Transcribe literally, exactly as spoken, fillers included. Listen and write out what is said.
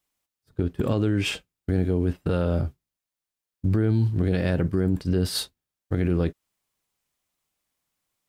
Let's go to others. We're going to go with uh, brim. We're going to add a brim to this. We're going to do like